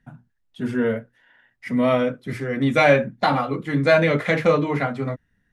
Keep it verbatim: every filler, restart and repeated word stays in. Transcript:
就是什么，就是你在大马路，就你在那个开车的路上就能。